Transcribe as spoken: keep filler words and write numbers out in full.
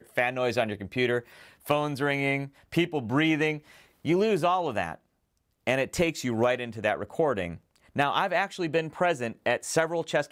fan noise on your computer, phones ringing, people breathing. You lose all of that, and it takes you right into that recording. Now, I've actually been present at several chess